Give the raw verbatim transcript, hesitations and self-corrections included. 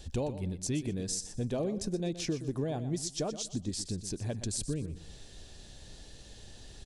The dog, in its eagerness, and owing to the nature of the ground, misjudged the distance it had to spring.